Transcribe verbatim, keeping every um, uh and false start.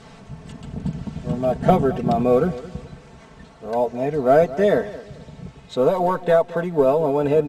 or my cover to my motor or alternator right there. So that worked out pretty well. I went ahead and